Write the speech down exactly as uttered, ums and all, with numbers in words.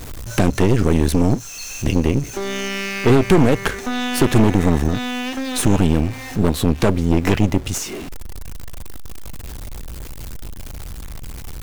tintait joyeusement, ding ding, et Tomek se tenait devant vous, souriant dans son tablier gris d'épicier.